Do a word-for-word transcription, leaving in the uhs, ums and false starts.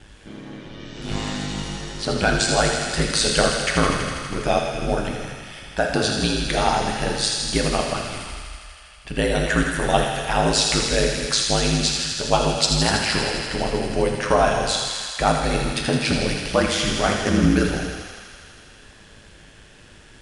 Sometimes life takes a dark turn without warning. That doesn't mean God has given up on you. Today on Truth for Life, Alistair Begg explains that while it's natural to want to avoid trials, God may intentionally place you right in the middle.